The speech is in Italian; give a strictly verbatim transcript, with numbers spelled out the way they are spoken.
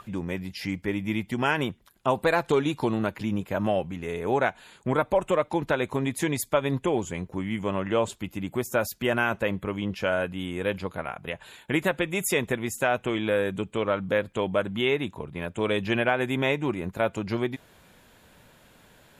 Medici per i diritti umani ha operato lì con una clinica mobile. Ora un rapporto racconta le condizioni spaventose in cui vivono gli ospiti di questa spianata in provincia di Reggio Calabria. Rita Pedizzi ha intervistato il dottor Alberto Barbieri, coordinatore generale di Medu, rientrato giovedì.